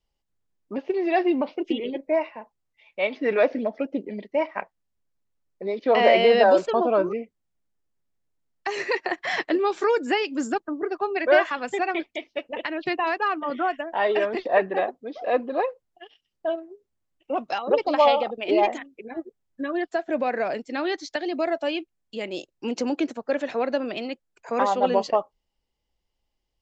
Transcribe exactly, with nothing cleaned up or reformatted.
بس انت دلوقتي المفروض في تبقي ايه؟ مرتاحة. يعني انت دلوقتي المفروض تبقي مرتاحة ان انت واخدة آه اجازة بص الفترة المفروض دي. المفروض زيك بالظبط، المفروض اكون مرتاحه، بس انا مش. لا انا مش متعوده على الموضوع ده. ايوه، مش قادرة مش قادرة. طب اقول لك بس على حاجه، ما بما انك يعني ناويه ناوية تسافري بره، انت ناويه تشتغلي بره طيب؟ يعني انت ممكن تفكري في الحوار ده بما انك حوار انا الشغل. بفكر